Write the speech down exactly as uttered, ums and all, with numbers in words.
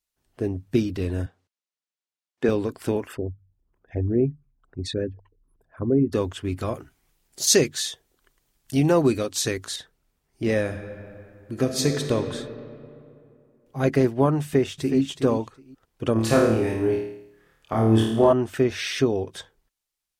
than be dinner. Bill looked thoughtful. Henry, he said, how many dogs we got? Six. You know we got six. Yeah, we got six dogs. I gave one fish to each dog, but I'm telling you, Henry, I was one fish short.